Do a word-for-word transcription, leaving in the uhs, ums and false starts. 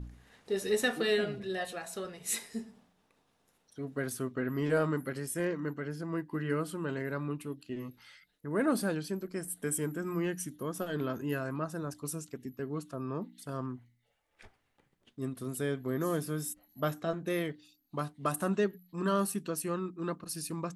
Entonces, esas fueron las razones. Súper, súper. Mira, me parece, me parece muy curioso, me alegra mucho que, que bueno, o sea, yo siento que te sientes muy exitosa en la, y además en las cosas que a ti te gustan, ¿no? O sea, y entonces, bueno, eso es bastante, bas- bastante, una situación, una posición bastante